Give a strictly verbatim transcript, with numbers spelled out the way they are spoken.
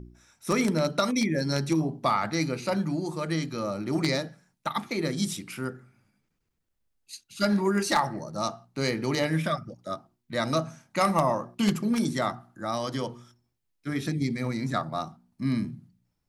所以呢，当地人呢就把这个山竹和这个榴莲搭配着一起吃，山竹是下火的，对，榴莲是上火的，两个刚好对冲一下，然后就对身体没有影响了。嗯。